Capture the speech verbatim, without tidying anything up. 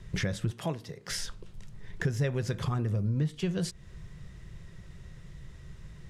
interest was politics, because there was a kind of a mischievous